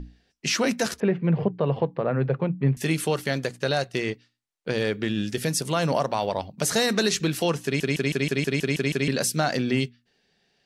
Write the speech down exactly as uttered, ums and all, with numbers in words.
شوي تختلف من خطة لخطة، لأنه إذا كنت من ثري فور في عندك ثلاثة بالديفنسيف لاين وأربعة وراهم. بس خلينا نبلش بالفور ثري ثري ثري ثري ثري ثري الأسماء اللي